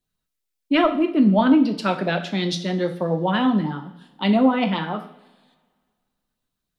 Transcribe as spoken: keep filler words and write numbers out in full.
Yeah, we've been wanting to talk about transgender for a while now. I know I have.